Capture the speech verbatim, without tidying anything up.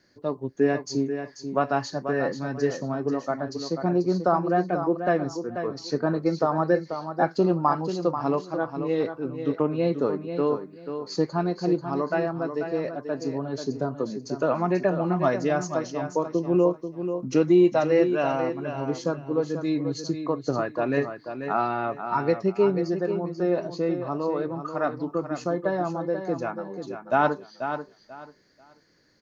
কোথাও ঘুরতে যাচ্ছি বা তার সাথে যে সময়গুলো কাটাচ্ছি, সেখানে কিন্তু আমরা একটা গুড টাইম স্পেন্ড করছি। সেখানে কিন্তু আমাদের অ্যাকচুয়ালি মানুষ তো ভালো খারাপ নিয়ে দুটো নিয়েই তৈরি। তো সেখানে খালি ভালোটাই আমরা দেখে একটা জীবনের সিদ্ধান্ত নিচ্ছি। তো আমার এটা মনে হয় যে আজকাল সম্পর্কগুলো যদি তাদের মানে ভবিষ্যৎ গুলো যদি নিশ্চিত করতে হয়, তাহলে আহ আগে থেকেই নিজেদের মধ্যে সেই ভালো এবং খারাপ দুটো বিষয়টাই আমাদেরকে জানা উচিত। তার